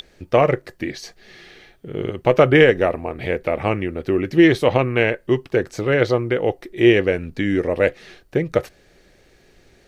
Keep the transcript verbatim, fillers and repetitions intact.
Antarktis. Pata Degerman heter han ju naturligtvis, och han är upptäcktsresande och äventyrare. Tänk att